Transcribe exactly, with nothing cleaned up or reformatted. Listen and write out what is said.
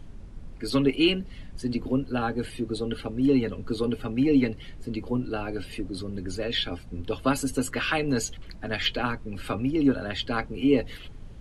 Gesunde Ehen sind die Grundlage für gesunde Familien und gesunde Familien sind die Grundlage für gesunde Gesellschaften. Doch was ist das Geheimnis einer starken Familie und einer starken Ehe?